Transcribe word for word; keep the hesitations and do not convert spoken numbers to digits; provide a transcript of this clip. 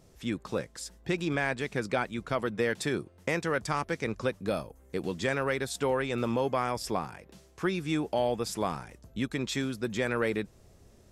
Few clicks. Piggy Magic has got you covered there too. Enter a topic and click go. It will generate a story in the mobile slide. Preview all the slides. You can choose the generated